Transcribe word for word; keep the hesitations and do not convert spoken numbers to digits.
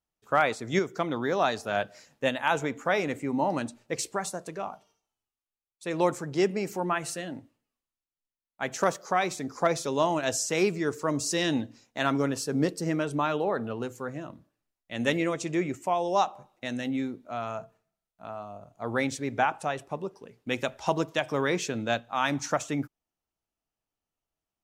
Christ, if you have come to realize that, then as we pray in a few moments, express that to God. Say, Lord, forgive me for my sin. I trust Christ and Christ alone as Savior from sin, and I'm going to submit to Him as my Lord and to live for Him. And then you know what you do? You follow up, and then you uh, uh, arrange to be baptized publicly. Make that public declaration that I'm trusting